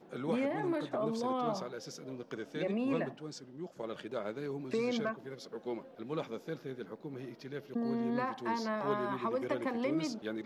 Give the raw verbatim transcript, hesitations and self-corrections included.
الواحد منهم قدم نفسه للتوانسه على اساس انه ينقذ الثاني، وهم التوانسه اللي يوقفوا على الخداع هذا وهم يشاركوا في نفس الحكومه. الملاحظه الثالثه، هذه الحكومه هي ائتلاف لقوى اليمين في تونس. لا انا حاولت اكلمك يعني